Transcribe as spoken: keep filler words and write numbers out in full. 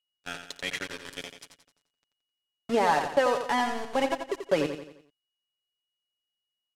uh, make sure that they're getting. Yeah. So um, when it comes to sleep,